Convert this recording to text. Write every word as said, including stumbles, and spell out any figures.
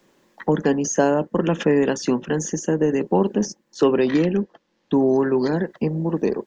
organizada por la Federación Francesa de Deportes sobre Hielo, tuvo lugar en Burdeos.